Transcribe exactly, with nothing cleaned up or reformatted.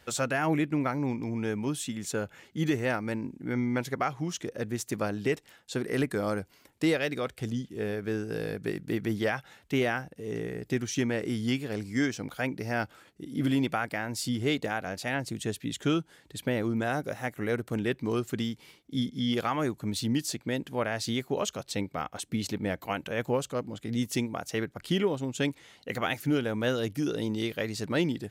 Så der er jo lidt nogle gange nogle, nogle modsigelser i det her, men man skal bare huske, at hvis det var let, så vil alle gøre det. Det, jeg rigtig godt kan lide øh, ved, ved, ved, ved jer, det er øh, det, du siger med, at I ikke er religiøse omkring det her. I vil egentlig bare gerne sige, hey, der er et alternativ til at spise kød. Det smager udmærket, og her kan du lave det på en let måde, fordi I, I rammer jo, kan man sige, mit segment, hvor der er at sige, jeg kunne også godt tænke mig at spise lidt mere grønt, og jeg kunne også godt måske lige tænke mig at tabe et par kilo og sådan noget ting. Jeg kan bare ikke finde ud af at lave mad, og jeg gider egentlig ikke rigtig sætte mig ind i det.